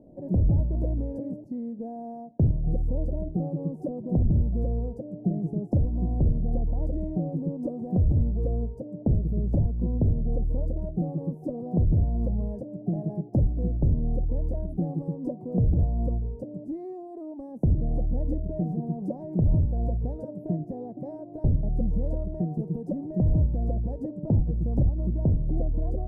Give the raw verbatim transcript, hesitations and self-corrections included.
De fato bem me instiga. Eu sou cantor, não sou bandido. Nem sou seu marido, ela tá de olho nos artigos. Quer fechar comigo, eu sou cantor, não sou ladrão. Mas ela quer espetinho, quinhentas gramas no cordão. De ouro macio, ela pede beijo, ela vai e volta. Ela quer na frente, ela quer atrás. É que geralmente eu tô de meiota, ela pede pá, eu chamo no grau que entra na